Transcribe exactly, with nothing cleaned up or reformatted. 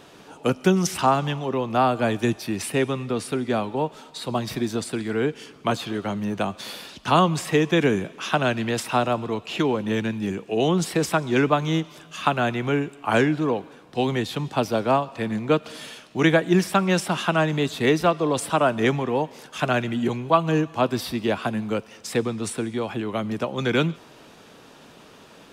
어떤 사명으로 나아가야 될지 세 번 더 설교하고 소망 시리즈 설교를 마치려고 합니다. 다음 세대를 하나님의 사람으로 키워내는 일, 온 세상 열방이 하나님을 알도록 복음의 전파자가 되는 것, 우리가 일상에서 하나님의 제자들로 살아내므로 하나님이 영광을 받으시게 하는 것, 세 번 더 설교하려고 합니다. 오늘은